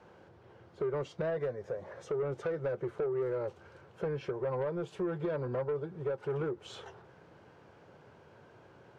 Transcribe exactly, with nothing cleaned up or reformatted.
so you don't snag anything. So we're going to tighten that before we uh, finish it. We're going to run this through again. Remember that you got your loops.